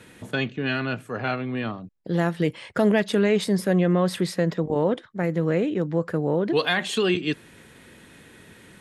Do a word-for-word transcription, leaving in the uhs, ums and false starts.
Thank you, Anna, for having me on. Lovely. Congratulations on your most recent award, by the way, your book award. Well, actually, it